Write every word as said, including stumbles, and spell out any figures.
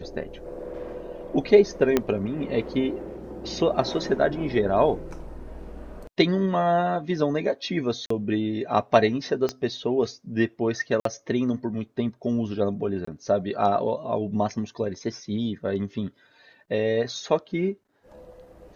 estético. O que é estranho pra mim é que a sociedade em geral tem uma visão negativa sobre a aparência das pessoas depois que elas treinam por muito tempo com o uso de anabolizantes, sabe? A, a, a massa muscular excessiva, enfim. É, só que